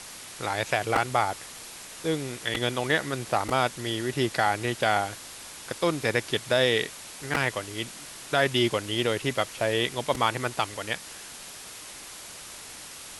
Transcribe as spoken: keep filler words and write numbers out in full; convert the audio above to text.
หลายแสนล้านบาทซึ่งไอ้เงินตรงเนี้ยมันสามารถมีวิธีการที่จะกระตุ้นเศรษฐกิจได้ง่ายกว่านี้ได้ดีกว่านี้โดยที่แบบใช้งบประมาณที่มันต่ำกว่าเนี้ย